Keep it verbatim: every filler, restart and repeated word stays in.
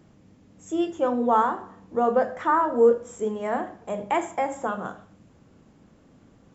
See Tiong Wah Robet Carr Woods Senior and S S Sarma